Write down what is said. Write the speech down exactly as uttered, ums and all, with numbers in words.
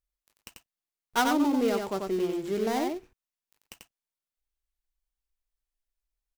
Ang'o momiyo koth ng'eny Julai?